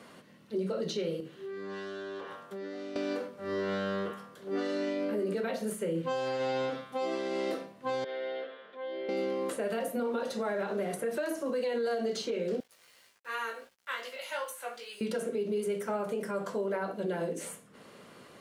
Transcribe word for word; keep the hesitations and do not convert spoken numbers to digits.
and you've got the G. And then you go back to the C. So that's not much to worry about there. So first of all, we're going to learn the tune. Um, and if it helps somebody who doesn't read music, I think I'll call out the notes.